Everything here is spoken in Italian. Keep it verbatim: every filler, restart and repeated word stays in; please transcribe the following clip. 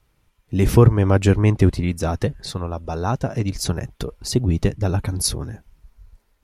Le forme maggiormente utilizzate sono la ballata ed il sonetto, seguite dalla canzone.